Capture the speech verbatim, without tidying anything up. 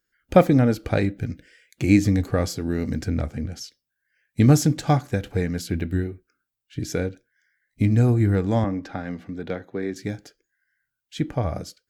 puffing on his pipe and gazing across the room into nothingness. "You mustn't talk that way, Mister Debrue," she said. "You know you're a long time from the dark ways yet." She paused,